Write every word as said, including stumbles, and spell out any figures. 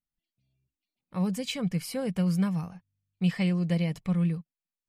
«Вот зачем ты все это узнавала?» Михаил ударяет по рулю.